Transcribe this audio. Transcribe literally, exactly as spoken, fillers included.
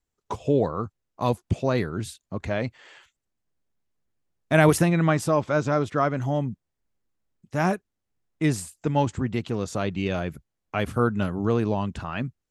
core of players. Okay. And I was thinking to myself as I was driving home, that is the most ridiculous idea I've, I've heard in a really long time.